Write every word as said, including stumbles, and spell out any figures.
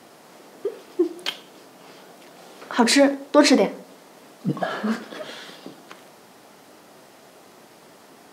好吃，多吃点。